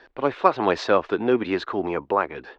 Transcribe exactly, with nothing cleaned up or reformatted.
but I flatter myself that nobody has called me a blackguard.